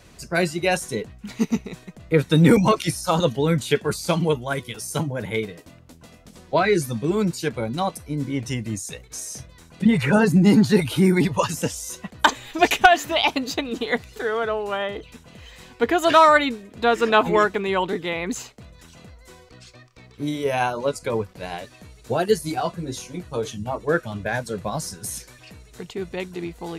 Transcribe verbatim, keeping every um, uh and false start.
Surprised you guessed it. If the new monkeys saw the balloon chipper, some would like it, some would hate it. Why is the balloon chipper not in B T D six? Because Ninja Kiwi was a Because the engineer threw it away. Because it already does enough work in the older games. Yeah, let's go with that. Why does the Alchemist Shrink Potion not work on bads or bosses? They're too big to be fully